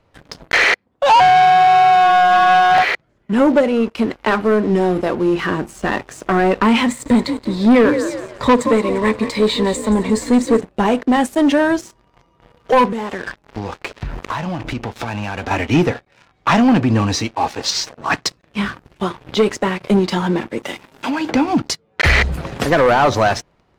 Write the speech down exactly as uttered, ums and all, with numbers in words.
Nobody can ever know that we had sex, all right? I have spent years cultivating a reputation as someone who sleeps with bike messengers or better. Look, I don't want people finding out about it either. I don't want to be known as the office slut. Yeah, well, Jake's back and you tell him everything. No, I don't. I got aroused last